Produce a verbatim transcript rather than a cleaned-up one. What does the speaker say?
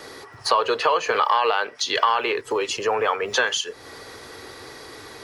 早就挑选了阿兰及阿烈作为其中两名战士。